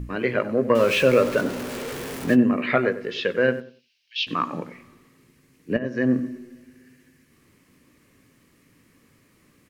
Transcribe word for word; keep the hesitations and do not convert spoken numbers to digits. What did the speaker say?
عليها مباشرة من مرحلة الشباب مش معقول. لازم